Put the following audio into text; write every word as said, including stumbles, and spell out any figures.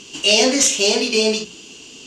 and his handy dandy